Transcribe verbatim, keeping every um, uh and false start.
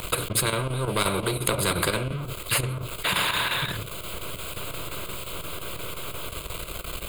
Không sao, nếu mà bạn mục đích tập giảm cân